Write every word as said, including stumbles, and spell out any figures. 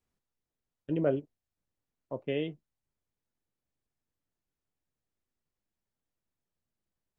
Animal, ok.